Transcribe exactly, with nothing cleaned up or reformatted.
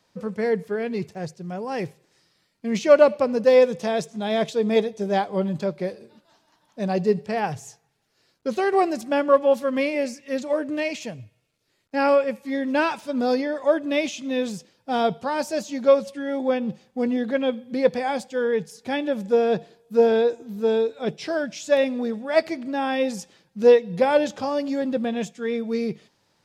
prepared for any test in my life. And we showed up on the day of the test, and I actually made it to that one and took it, and I did pass. The third one that's memorable for me is, is ordination. Now, if you're not familiar, ordination is a process you go through when, when you're going to be a pastor. It's kind of the the the a church saying we recognize that God is calling you into ministry. We